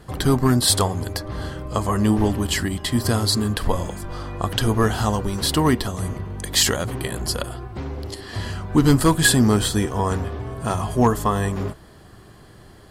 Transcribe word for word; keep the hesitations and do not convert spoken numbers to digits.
October installment of our New World Witchery two thousand twelve October Halloween Storytelling Extravaganza. We've been focusing mostly on uh, horrifying